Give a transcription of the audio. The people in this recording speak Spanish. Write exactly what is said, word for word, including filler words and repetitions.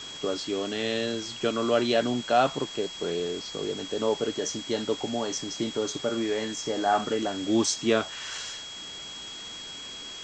situaciones yo no lo haría nunca porque pues obviamente no, pero ya sintiendo como ese instinto de supervivencia, el hambre, la angustia,